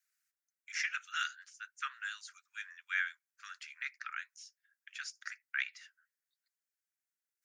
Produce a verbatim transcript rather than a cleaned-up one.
You should have learned that thumbnails with women wearing plunging necklines are just clickbait.